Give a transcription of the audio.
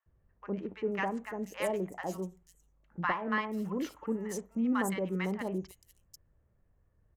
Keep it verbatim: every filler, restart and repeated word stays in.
Und ich bin ganz, ganz ehrlich, also bei meinen Wunschkunden ist niemand, der die Mentalität